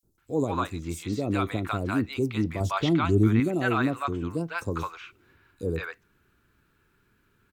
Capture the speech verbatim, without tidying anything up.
Olay neticesinde Amerikan tarihi ilk kez bir başkan görevinden ayrılmak zorunda kalır. Evet.